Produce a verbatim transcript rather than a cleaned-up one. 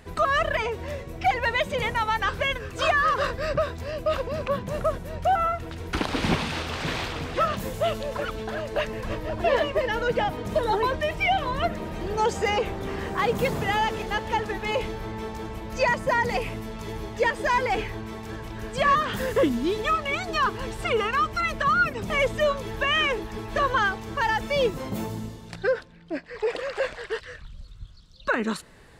¡Corre! ¡Que el bebé sirena va a nacer ya! ¡Me ha liberado ya de la maldición! No sé. Hay que esperar a que nazca el bebé. ¡Ya sale! ¡Ya sale! ¡Ya! ¡Niño, niña! ¡Sirena Tritón! ¡Es un pez! ¡Toma! ¡Para ti! Pero